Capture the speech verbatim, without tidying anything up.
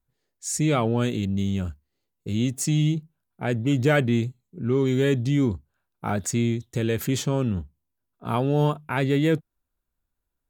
sí àwọn ènìyàn, èyí tí a gbé jáde lórí rédíò àti tẹlifíṣọ̀nù. Àwọn ayẹyẹ